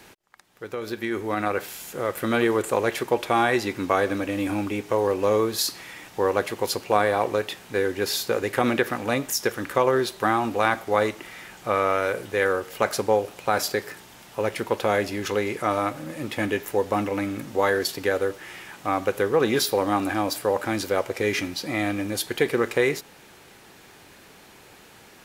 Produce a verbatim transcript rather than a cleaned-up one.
For those of you who are not uh, familiar with electrical ties, you can buy them at any Home Depot or Lowe's or electrical supply outlet. They're just uh, they come in different lengths, different colors: brown, black, white. Uh, they're flexible plastic electrical ties, usually uh, intended for bundling wires together. Uh, but they're really useful around the house for all kinds of applications. And in this particular case,